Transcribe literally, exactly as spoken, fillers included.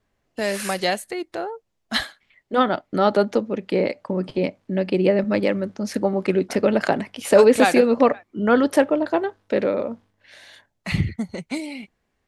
¿Te desmayaste y todo? No, no, no tanto porque como que no quería desmayarme, entonces como que luché con las ganas. Quizá Ah, hubiese claro. sido mejor no luchar con las ganas, pero